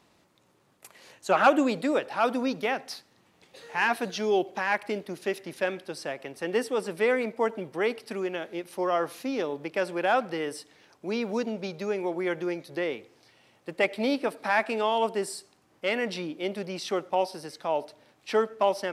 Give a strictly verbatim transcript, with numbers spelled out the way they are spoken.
So how do we do it? How do we get half a joule packed into fifty femtoseconds? And this was a very important breakthrough in a, for our field, because without this, we wouldn't be doing what we are doing today. The technique of packing all of this energy into these short pulses is called chirp pulse